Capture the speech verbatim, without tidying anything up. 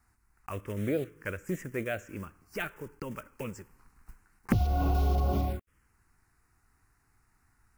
Automobil, kada stisnete gas, ima jako dobar odziv.